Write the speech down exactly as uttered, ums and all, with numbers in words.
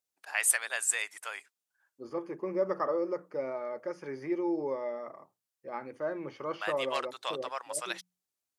أنت عايز تعملها إزاي دي طيب؟ بالضبط، يكون جايب لك عربية يقول لك كسر زيرو يعني فاهم، مش ما رشّة دي ولا برضه تعتبر مصالح